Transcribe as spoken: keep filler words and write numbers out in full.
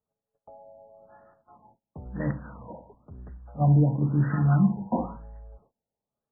Let's go from the application one.